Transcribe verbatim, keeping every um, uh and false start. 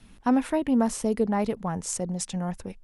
"I'm afraid we must say good night at once," said Mister Northwick.